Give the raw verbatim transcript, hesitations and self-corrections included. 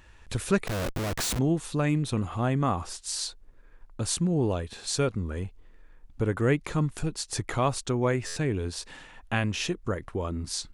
to flicker like small flames on high masts. A small light, certainly, but a great comfort to cast-away sailors and shipwrecked ones.